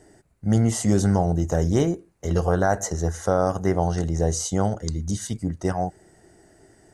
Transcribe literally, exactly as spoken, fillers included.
Minutieusement détaillée, elle relate ses efforts d'évangélisation et les difficultés rencontrées.